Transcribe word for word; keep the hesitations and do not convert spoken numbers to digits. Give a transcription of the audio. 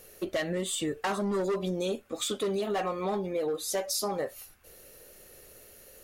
est à Monsieur Arnaud Robinet, pour soutenir l'amendement numéro sept cent neuf.